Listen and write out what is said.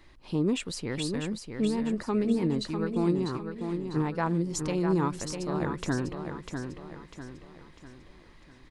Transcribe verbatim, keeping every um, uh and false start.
Hamish was here, Hamish sir. Was here, he met him coming in as you were going out, and I got him to stay in the office till I returned. I returned. I returned.